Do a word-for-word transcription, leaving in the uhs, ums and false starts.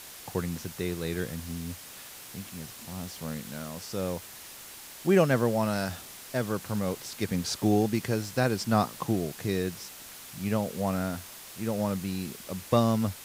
recording this a day later, and he thinking his class right now. So we don't ever want to ever promote skipping school because that is not cool, kids. You don't want to you don't want to be a bum